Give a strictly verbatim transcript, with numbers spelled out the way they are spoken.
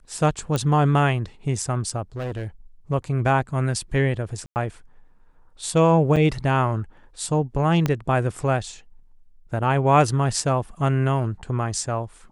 Such was my mind, he sums up later, looking back on this period of his life, so weighed down, so blinded by the flesh, that I was myself unknown to myself.